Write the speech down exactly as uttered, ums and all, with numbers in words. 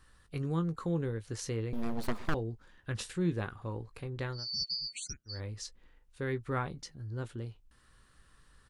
In one corner of the ceiling there was a hole, and through that hole came down a rays, very bright and lovely.